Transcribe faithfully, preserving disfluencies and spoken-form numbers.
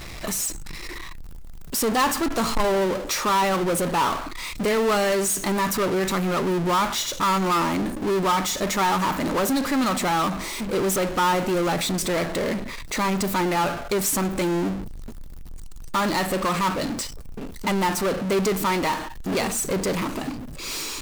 this. So that's what the whole trial was about. There was, and that's what we were talking about, we watched online, we watched a trial happen. It wasn't a criminal trial, it was like by the elections director, trying to find out if something unethical happened. And that's what they did find out. Yes, it did happen.